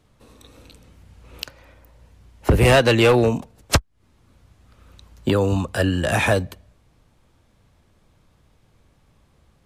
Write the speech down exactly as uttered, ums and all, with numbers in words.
ففي هذا اليوم، يوم الأحد،